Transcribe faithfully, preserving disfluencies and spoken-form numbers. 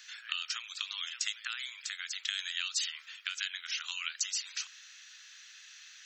呃，川普总统已经答应这个金正恩的邀请，要在那个时候来进行。